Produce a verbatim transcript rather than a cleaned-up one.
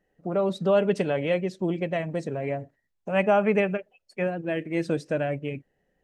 पूरा उस दौर पे चला गया कि स्कूल के टाइम पे चला गया। तो मैं काफी देर तक उसके साथ बैठ के सोचता रहा कि